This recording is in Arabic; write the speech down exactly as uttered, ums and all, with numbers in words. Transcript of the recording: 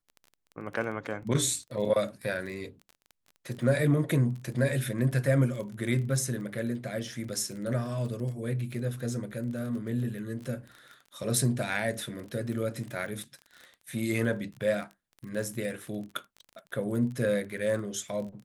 من مكان لمكان؟ بص هو يعني تتنقل، ممكن تتنقل في ان انت تعمل ابجريد بس للمكان اللي انت عايش فيه، بس ان انا هقعد اروح واجي كده في كذا مكان ده ممل، لان انت خلاص انت قاعد في منطقة دلوقتي، انت عرفت في ايه هنا بيتباع، الناس دي عرفوك، كونت جيران وصحاب.